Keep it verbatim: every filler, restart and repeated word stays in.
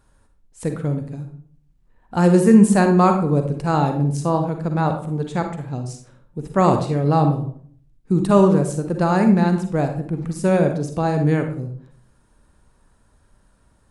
said Kronika. "I was in San Marco at the time and saw her come out from the chapter house with Fra Girolamo, who told us that the dying man's breath had been preserved as by a miracle.